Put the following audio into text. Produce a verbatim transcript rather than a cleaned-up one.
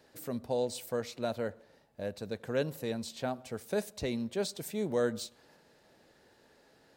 from Paul's first letter uh, to the Corinthians, chapter fifteen. Just a few words